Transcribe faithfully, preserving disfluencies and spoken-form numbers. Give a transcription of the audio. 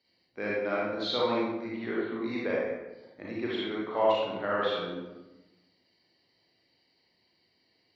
than uh, than selling the gear through eBay, and he gives a good cost comparison.